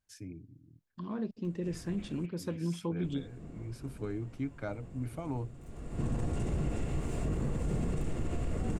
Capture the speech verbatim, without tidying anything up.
Sim, Olha que interessante, nunca sabia, não isso, é, soube disso. é, isso foi o que o cara me falou.